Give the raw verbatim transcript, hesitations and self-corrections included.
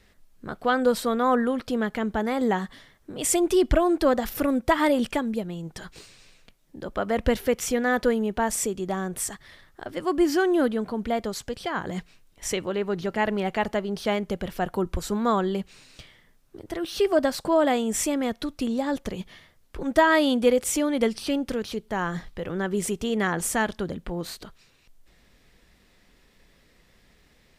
Ma quando suonò l'ultima campanella mi sentii pronto ad affrontare il cambiamento. Dopo aver perfezionato i miei passi di danza, avevo bisogno di un completo speciale, se volevo giocarmi la carta vincente per far colpo su Molly. Mentre uscivo da scuola insieme a tutti gli altri, puntai in direzione del centro città per una visitina al sarto del posto.